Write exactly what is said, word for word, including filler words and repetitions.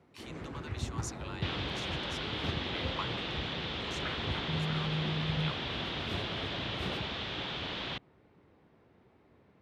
ഹിന്ദുമത വിശ്വാസികളായ